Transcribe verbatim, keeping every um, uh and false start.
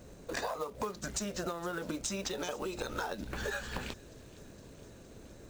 The books the teachers don't really be teaching that week or nothing.